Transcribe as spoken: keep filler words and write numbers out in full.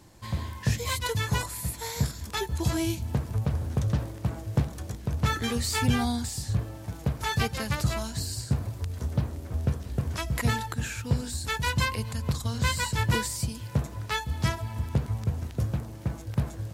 Juste pour faire du bruit. Le silence est atroce. Quelque chose est atroce aussi.